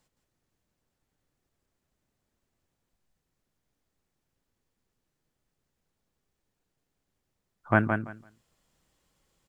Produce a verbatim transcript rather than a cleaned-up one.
khoan